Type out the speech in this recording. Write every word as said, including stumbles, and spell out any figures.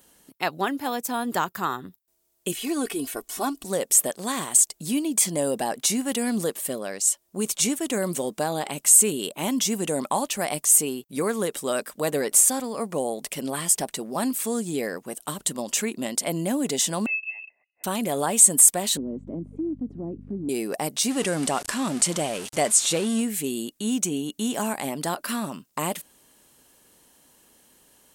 at one peloton dot com. If you're looking for plump lips that last, you need to know about Juvederm lip fillers. With Juvederm Volbella X C and Juvederm Ultra X C, your lip look, whether it's subtle or bold, can last up to one full year with optimal treatment and no additional. Find a licensed specialist and see if it's right for you at Juvederm dot com today. That's J U V E D E R M dot com. Add